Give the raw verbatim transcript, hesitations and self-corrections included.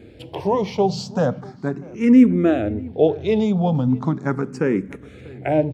crucial step that any man or any woman could ever take. And